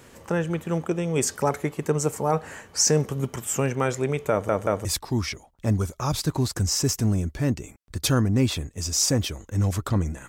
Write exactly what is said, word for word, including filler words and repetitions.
transmitir um bocadinho isso. Claro que aqui estamos a falar sempre de produções mais limitadas. Is crucial, and with obstacles consistently impending, determination is essential in overcoming them.